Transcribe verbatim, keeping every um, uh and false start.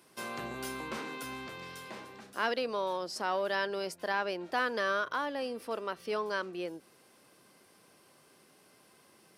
Abrimos ahora nuestra ventana a la información ambiental.